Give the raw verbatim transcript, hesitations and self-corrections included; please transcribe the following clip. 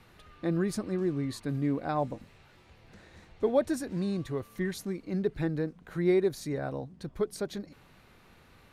and recently released a new album. But what does it mean to a fiercely independent, creative Seattle to put such an